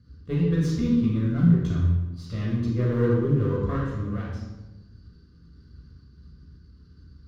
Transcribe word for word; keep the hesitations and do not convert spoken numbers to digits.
They had been speaking in an undertone, standing together at a window apart from the rest.